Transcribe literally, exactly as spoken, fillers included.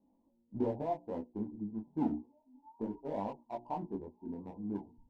Der Bergwerk stimmte diesem zu, denn er erkannte das Dilemma im Leben.